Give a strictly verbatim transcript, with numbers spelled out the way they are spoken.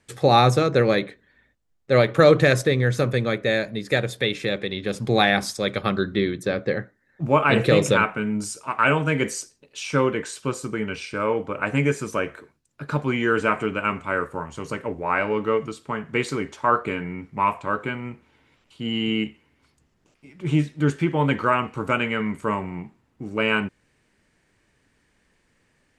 Plaza. They're like they're like protesting or something like that, and he's got a spaceship and he just blasts like a hundred dudes out there What I and think kills them. happens, I I don't think it's showed explicitly in a show, but I think this is like a couple of years after the Empire formed. So it's like a while ago at this point. Basically, Tarkin, Moff Tarkin, he he's there's people on the ground preventing him from land